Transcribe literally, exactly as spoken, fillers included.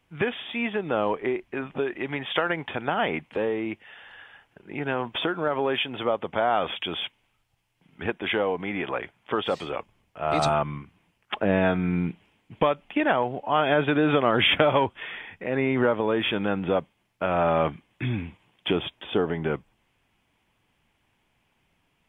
This season, though, it, the, I mean, starting tonight, they, you know, certain revelations about the past just hit the show immediately, first episode. Um, and but you know, as it is on our show, any revelation ends up uh, just serving to